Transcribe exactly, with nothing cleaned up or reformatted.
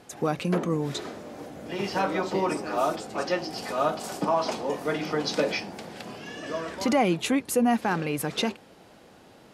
working abroad. Please have your boarding card, identity card and passport ready for inspection. Today, troops and their families are checking